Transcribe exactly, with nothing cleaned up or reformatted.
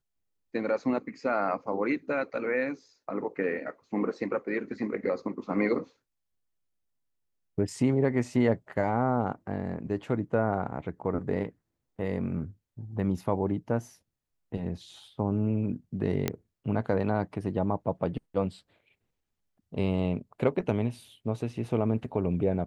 ¿Tendrás una pizza favorita, tal vez? Algo que acostumbres siempre a pedirte siempre que vas con tus amigos. Pues sí, mira que sí, acá, eh, de hecho ahorita recordé em, de mis favoritas, eh, son de una cadena que se llama Papa John's. Eh, creo que también es, no sé si es solamente colombiana,